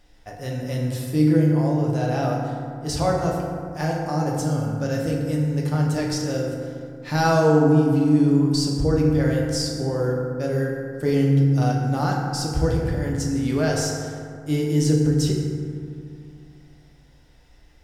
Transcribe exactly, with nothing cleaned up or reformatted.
And, and figuring all of that out is hard enough at, on its own, but I think in the context of how we view supporting parents, or better framed, uh, not supporting parents in the U S, it is a particular